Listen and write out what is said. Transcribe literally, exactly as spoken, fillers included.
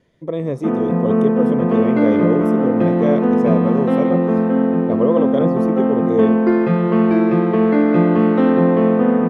Siempre necesito y cualquier persona que venga y lo use, permanezca, o sea, luego de usarlo, la vuelvo a colocar en su sitio porque